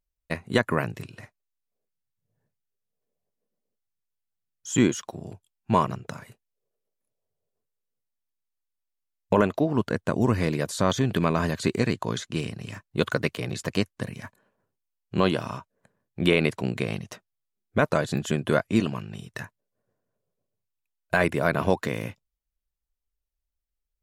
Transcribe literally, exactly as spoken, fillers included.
ja Grantille. Syyskuu, maanantai. Olen kuullut, että urheilijat saa syntymälahjaksi erikoisgeenejä, jotka tekee niistä ketteriä. No jaa, geenit kun geenit. Mä taisin syntyä ilman niitä. Äiti aina hokee,